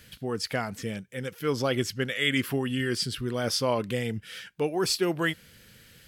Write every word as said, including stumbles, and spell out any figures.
sports content, and it feels like it's been eighty-four years since we last saw a game, but we're still bringing